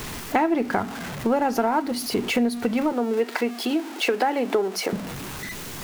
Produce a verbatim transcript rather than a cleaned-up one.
Евріка – вираз радості чи несподіваному відкритті, чи вдалій думці.